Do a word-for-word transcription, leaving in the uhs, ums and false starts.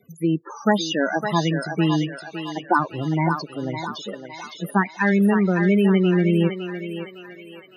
the pressure of having to be about romantic relationships. In fact, I remember many, many, many